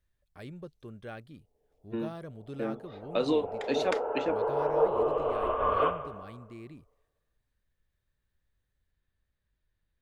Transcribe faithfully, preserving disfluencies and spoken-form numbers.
ஐம்பத்தொன்றாகி உகார முதுலாக ஓங்கி உதித்து மகாரா இறுதியாய் மாய்ந்து மாய்ந்தேறி